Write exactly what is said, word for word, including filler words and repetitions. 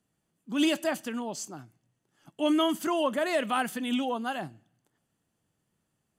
Gå och leta efter en åsna. Om någon frågar er varför ni lånar den,